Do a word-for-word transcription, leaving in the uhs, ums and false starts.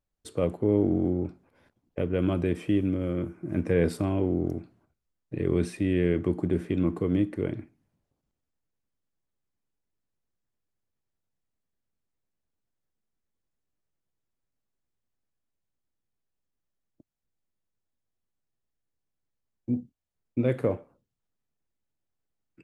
sais pas quoi, où il y a vraiment des films euh, intéressants où, et aussi euh, beaucoup de films comiques. Ouais. D'accord.